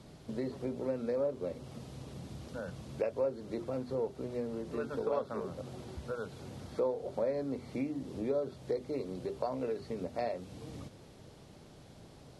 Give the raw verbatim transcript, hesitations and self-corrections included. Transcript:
these people are never going. Yes. That was a difference of opinion within Subhas. Yes. So when he was taking the Congress in hand,